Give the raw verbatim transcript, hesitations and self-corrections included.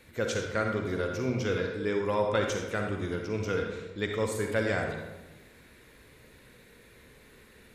cercando di raggiungere l'Europa e cercando di raggiungere le coste italiane.